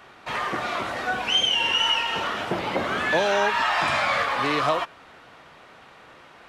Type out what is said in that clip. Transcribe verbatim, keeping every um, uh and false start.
Og vi har